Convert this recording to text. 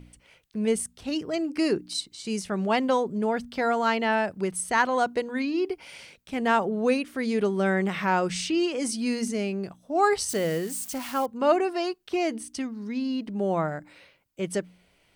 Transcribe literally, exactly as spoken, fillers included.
Miss Caitlin Gooch. She's from Wendell, North Carolina with Saddle Up and Read. Cannot wait for you to learn how she is using horses to help motivate kids to read more. It's a